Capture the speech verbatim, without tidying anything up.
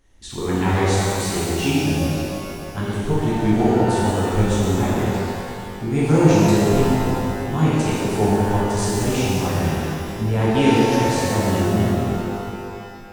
So we're now experiencing achievement, and if public rewards follow personal merit, the reversion to the people might take the form of participation by them in the ideal interest of men.